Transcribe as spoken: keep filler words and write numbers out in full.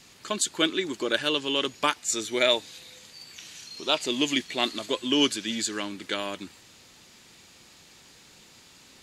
Consequently, we've got a hell of a lot of bats as well. But that's a lovely plant, and I've got loads of these around the garden.